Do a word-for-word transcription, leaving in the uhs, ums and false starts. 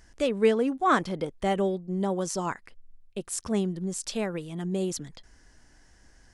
"They really wanted it, that old Noah's Ark!" exclaimed Miss Terry in amazement.